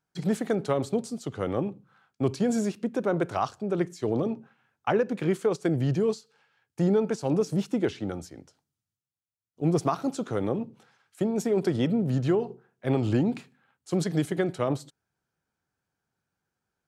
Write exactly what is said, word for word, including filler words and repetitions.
Significant Terms nutzen zu können, notieren Sie sich bitte beim Betrachten der Lektionen alle Begriffe aus den Videos, die Ihnen besonders wichtig erschienen sind. Um das machen zu können, finden Sie unter jedem Video einen Link zum Significant Terms